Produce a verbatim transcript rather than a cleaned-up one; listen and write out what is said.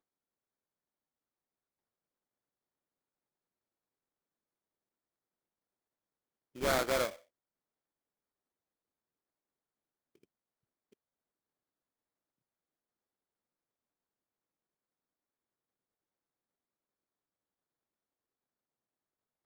Ya, claro.